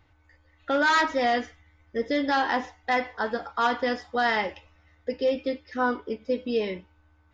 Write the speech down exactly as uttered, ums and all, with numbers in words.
Collages, a little-known aspect of the artist's work, begin to come into view.